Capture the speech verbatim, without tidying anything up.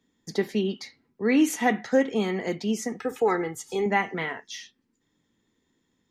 defeat, Reese had put in a decent performance in that match.